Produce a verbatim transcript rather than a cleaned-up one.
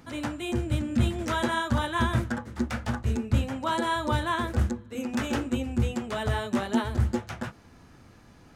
Ding ding ding ding wala wala. Ding ding wala wala. Ding ding ding ding wala wala.